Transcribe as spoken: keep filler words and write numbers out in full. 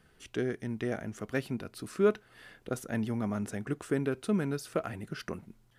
in der ein Verbrechen dazu führt, dass ein junger Mann sein Glück findet, zumindest für einige Stunden.